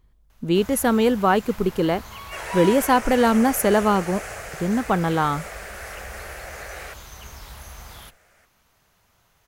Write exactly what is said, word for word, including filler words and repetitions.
வீட்டு சமையல் வாய்க்கு பிடிக்கல, வெளிய சாப்பிடலாம்னா செலவாகும். என்ன பண்ணலாம்?